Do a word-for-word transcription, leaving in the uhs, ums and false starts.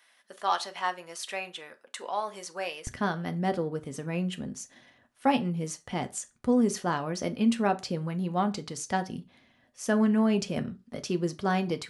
The thought of having a stranger to all his ways come and meddle with his arrangements, frighten his pets, pull his flowers, and interrupt him when he wanted to study, so annoyed him that he was blinded to